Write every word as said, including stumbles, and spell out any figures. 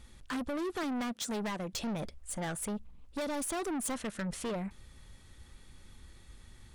"I believe I am naturally rather timid," said Elsie, "yet I seldom suffer from fear."